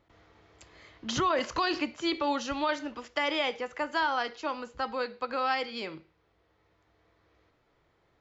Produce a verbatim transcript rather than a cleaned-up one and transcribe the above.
джой сколько типа уже можно повторять я сказала о чем мы с тобой поговорим